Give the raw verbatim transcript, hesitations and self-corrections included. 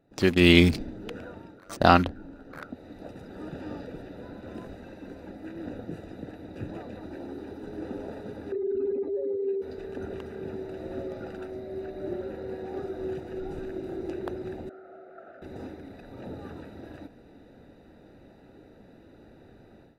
through the sound.